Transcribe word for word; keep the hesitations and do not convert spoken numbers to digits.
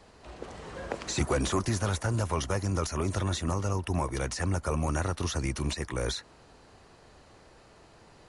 Si quan surtis de l'estand de Volkswagen del Saló Internacional de l'Automòbil et sembla que el món ha retrocedit uns segles,